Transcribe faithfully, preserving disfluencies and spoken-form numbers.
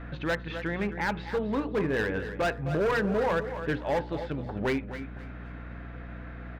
direct to streaming? Absolutely there is, but more and more, there's also some great